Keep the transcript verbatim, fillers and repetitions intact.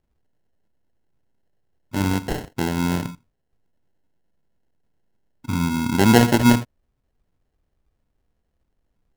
Bunda